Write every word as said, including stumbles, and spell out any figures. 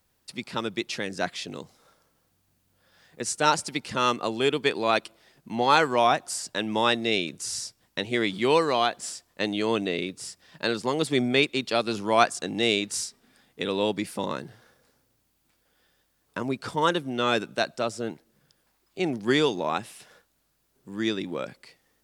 to become a bit transactional. It starts to become a little bit like my rights and my needs, and here are your rights and your needs, and as long as we meet each other's rights and needs, it'll all be fine. And we kind of know that that doesn't, in real life, really work.